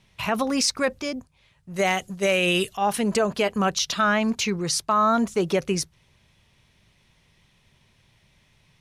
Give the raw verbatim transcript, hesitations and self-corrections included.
heavily scripted, that they often don't get much time to respond. They get these